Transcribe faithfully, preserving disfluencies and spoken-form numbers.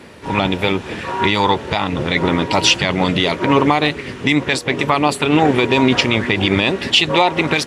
cum la nivel european reglementat și chiar mondial. Prin urmare, din perspectiva noastră nu vedem niciun impediment, ci doar din perspectiva